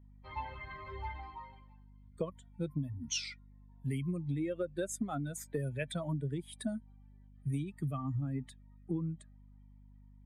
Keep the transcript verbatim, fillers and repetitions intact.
Gott wird Mensch. Leben und Lehre des Mannes, der Retter und Richter, Weg, Wahrheit und